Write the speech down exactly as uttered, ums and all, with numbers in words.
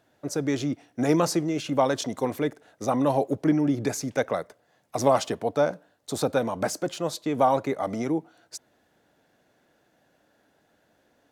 běží nejmasivnější válečný konflikt za mnoho uplynulých desítek let. A zvláště poté, co se téma bezpečnosti, války a míru